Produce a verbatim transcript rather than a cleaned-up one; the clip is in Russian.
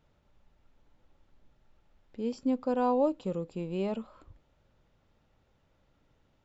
песня караоке руки вверх